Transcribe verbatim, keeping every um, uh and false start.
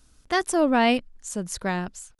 "That's all right," said Scraps.